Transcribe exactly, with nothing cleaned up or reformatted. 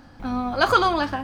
อ๋อแล้วคุณลุงล่ะคะ